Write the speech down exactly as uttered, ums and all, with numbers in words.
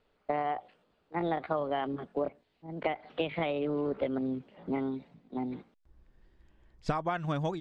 ก็นั่นแหละเขาก็มากดมันก็แก้ไขอยู่แต่มันยังนั่นชาวบ้านห้วยฮก